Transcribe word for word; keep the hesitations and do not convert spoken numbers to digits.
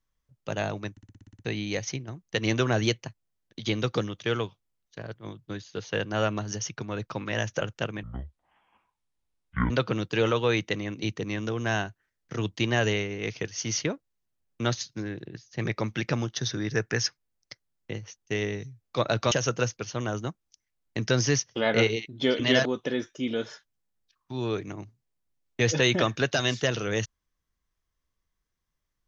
para aumentar y así, ¿no? Teniendo una dieta, yendo con nutriólogo. O sea, no, no es hacer nada más de así como de comer hasta hartarme. No. Yendo con nutriólogo y teniendo, y teniendo una rutina de ejercicio, no, eh, se me complica mucho subir de peso. Este, con, con muchas otras personas, ¿no? Entonces, claro, eh, yo genera... llevo tres kilos. Uy, no. Yo estoy completamente al revés.